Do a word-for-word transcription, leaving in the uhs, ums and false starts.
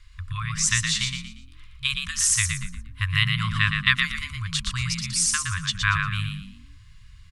The boy said she, eat the soup, and then you'll have everything which pleased you so much about me.